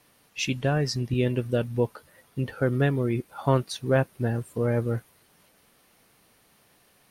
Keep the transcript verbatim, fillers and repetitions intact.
She dies in the end of that book, and her memory haunts Rat-Man forever.